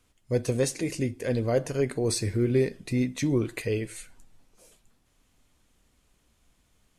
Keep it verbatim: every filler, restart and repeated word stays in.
Weiter westlich liegt eine weitere große Höhle, die Jewel Cave.